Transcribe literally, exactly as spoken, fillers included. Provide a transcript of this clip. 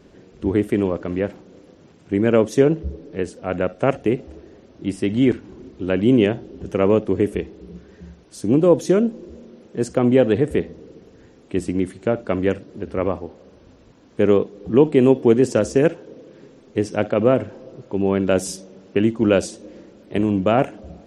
tu jefe no va a cambiar. Primera opción es adaptarte y seguir la línea de trabajo de tu jefe. Segunda opción es cambiar de jefe, que significa cambiar de trabajo. Pero lo que no puedes hacer es acabar, como en las películas, en un bar